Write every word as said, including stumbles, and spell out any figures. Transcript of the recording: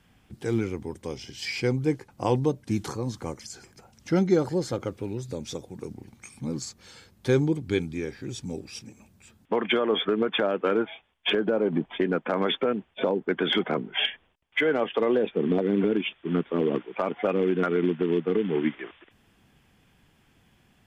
ტელერეპორტაჟის შემდეგ ალბათ დიდხანს გაგრძელდა. ჩვენ კი ახლა საქართველოს დამსახურებულ მწვრთნელს თემურ ბენდიაშვილს მოусმინოთ. მორჯალოს თემა ჩაატარეს შედარებით წინა თამაშთან საუკეთესო თამაში. ჩვენ ავსტრალიასთან მაგანგარიში უნდა წავაგოთ, არც არავინ არ ელოდებოდა რომ მოვიგებდეთ.